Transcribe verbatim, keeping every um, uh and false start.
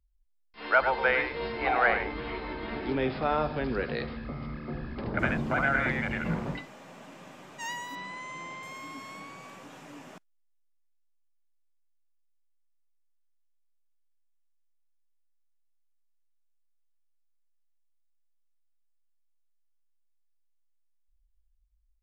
Rebel base in range. You may fire when ready. Commence primary ignition.